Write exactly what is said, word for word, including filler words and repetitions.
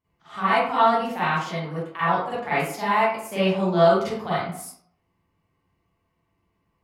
High quality fashion without the price tag. Say hello to Quince.